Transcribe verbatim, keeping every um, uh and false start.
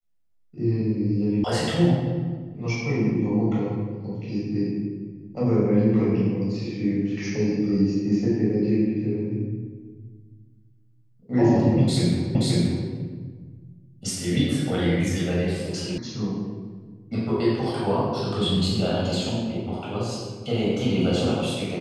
Et il y avait... Ah, c'est tout, hein. Non, je crois qu'il il en manque un. Attends, parce qu'ils étaient... Ah bah voilà, l'icône. Voilà, c'est celui- parce que je croyais qu'ils étaient, ils étaient sept évadés ou huit évadés. Oui, c'était Non, huit. c'est non, c'est c'était huit. Ouais, il y a eu huit évadés, effectivement. Et pour, et pour toi, je te pose une petite dernière question. Et pour toi, c'est- quelle a été l'évasion la plus spectaculaire?